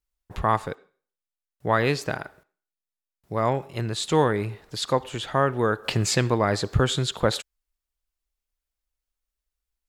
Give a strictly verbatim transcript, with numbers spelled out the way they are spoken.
profit. Why is that? Well, in the story, the sculptor's hard work can symbolize a person's quest